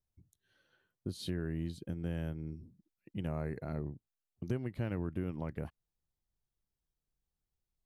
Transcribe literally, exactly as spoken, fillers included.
the series, and then you know I, I then we kind of were doing like a